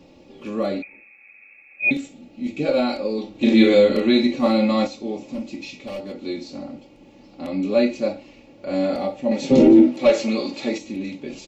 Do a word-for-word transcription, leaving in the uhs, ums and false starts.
great. If you get that, it'll give you a, a really kind of nice, authentic Chicago blues sound. And later, uh, I promise we'll play some little tasty lead bits.